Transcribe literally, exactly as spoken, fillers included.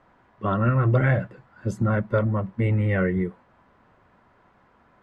Banana bread! A sniper might be near you.